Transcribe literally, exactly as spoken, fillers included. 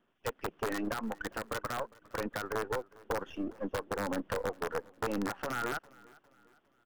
de que tengamos que estar preparados frente al riesgo por si en cualquier momento ocurre. En la zona